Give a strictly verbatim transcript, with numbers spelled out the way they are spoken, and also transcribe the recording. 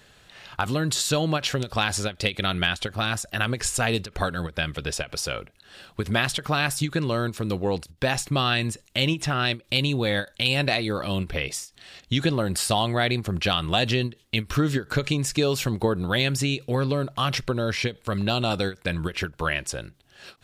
I've learned so much from the classes I've taken on Masterclass, and I'm excited to partner with them for this episode. With Masterclass, you can learn from the world's best minds anytime, anywhere, and at your own pace. You can learn songwriting from John Legend, improve your cooking skills from Gordon Ramsay, or learn entrepreneurship from none other than Richard Branson.